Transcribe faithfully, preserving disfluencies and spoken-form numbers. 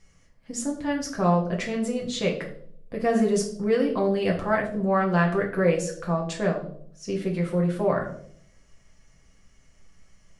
is sometimes called a transient shake, because it is really only a part of the more elaborate grace called trill. See figure forty-four.